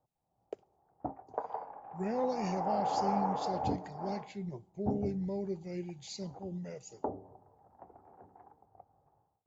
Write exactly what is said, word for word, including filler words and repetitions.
Rarely have I seen such a collection of poorly motivated simple method.